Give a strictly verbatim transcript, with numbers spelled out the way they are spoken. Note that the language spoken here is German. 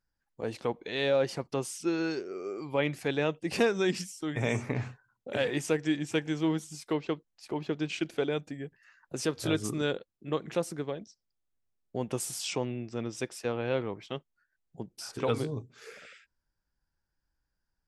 Weil ich glaube eher, ich habe das äh, Wein verlernt, Digga. Sag ich, so, äh, ich sag dir, ich sag dir so, wie es ist, ich glaube, ich habe ich glaub, ich hab den Shit verlernt, Digga. Also ich habe zuletzt in Also, der neunten Klasse geweint und das ist schon seine sechs Jahre her, glaube ich, ne? Und glaub mir, also,